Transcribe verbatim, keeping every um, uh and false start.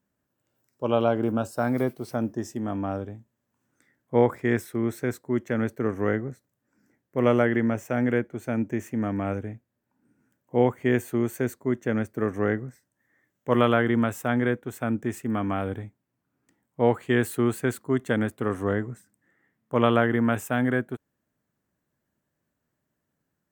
por la lágrima sangre de tu Santísima Madre. Oh Jesús, escucha nuestros ruegos, por la lágrima sangre de tu Santísima Madre. Oh Jesús, escucha nuestros ruegos, por la lágrima sangre de tu Santísima Madre. Oh Jesús, escucha nuestros ruegos, por la lágrima sangre de tu